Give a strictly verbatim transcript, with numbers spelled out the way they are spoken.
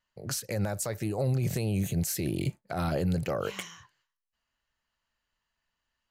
and that's like the only thing you can see uh, in the dark.